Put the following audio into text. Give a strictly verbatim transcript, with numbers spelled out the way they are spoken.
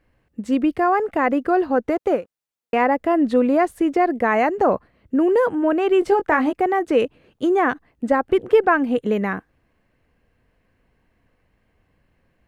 ᱡᱤᱵᱤᱠᱟᱣᱟᱱ ᱠᱟᱹᱨᱤᱜᱚᱞ ᱦᱚᱛᱮᱛᱮ ᱛᱮᱭᱟᱨ ᱟᱠᱟᱱ ᱡᱩᱞᱤᱭᱟᱥ ᱥᱤᱡᱟᱨ ᱜᱟᱭᱟᱱ ᱫᱚ ᱱᱩᱱᱟᱹᱜ ᱢᱚᱱᱮ ᱨᱤᱡᱷᱟᱹᱣ ᱛᱟᱦᱮᱸ ᱠᱟᱱᱟ ᱡᱮ ᱤᱧᱟᱹᱜ ᱡᱟᱹᱯᱤᱫ ᱜᱮ ᱵᱟᱝ ᱦᱮᱡ ᱞᱮᱱᱟ ᱾